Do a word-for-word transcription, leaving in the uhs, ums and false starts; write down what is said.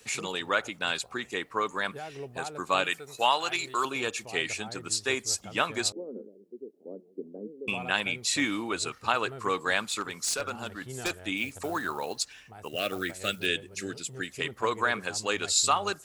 nationally recognized pre-K program has provided quality early education to the state's youngest. nineteen ninety-two as a pilot program serving seven hundred fifty four-year-olds. The lottery-funded Georgia's pre-K program has laid a solid